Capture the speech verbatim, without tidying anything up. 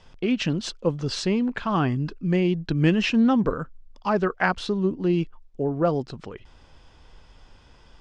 Agents of the same kind may diminish in number, either absolutely or relatively.